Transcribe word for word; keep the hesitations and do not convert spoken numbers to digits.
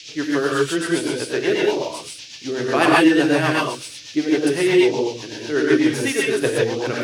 your first Christmas at the in-laws. You were invited into the house, given a table, and there would be a seat at the table, and a